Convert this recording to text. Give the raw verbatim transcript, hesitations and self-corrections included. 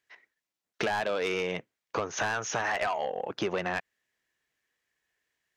Claro, eh, con Sansa, oh, qué buena.